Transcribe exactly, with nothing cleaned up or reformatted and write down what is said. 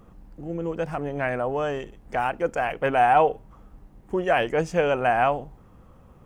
กูไม่รู้จะทำยังไงแล้วเว้ยการ์ดก็แจกไปแล้วผู้ใหญ่ก็เชิญแล้ว